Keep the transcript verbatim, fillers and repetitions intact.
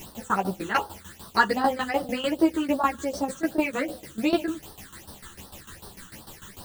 സാധിക്കില്ല. അതിനാൽ ഞങ്ങൾ നേരത്തെ തീരുമാനിച്ച ശസ്ത്രക്രിയകൾ വീണ്ടും